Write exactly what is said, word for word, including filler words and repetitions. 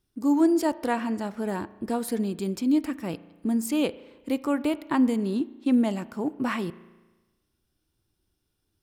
गुबुन जात्रा हानजाफोरा गावसोरनि दिन्थिनि थाखाय मोनसे रेकर्डेड आन्दोनि हिम्मेलाखौ बाहायो।